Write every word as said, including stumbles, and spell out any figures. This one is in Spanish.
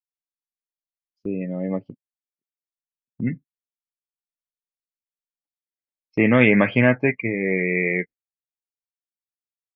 Sí, no, imagi ¿Mm? Sí, no, y imagínate que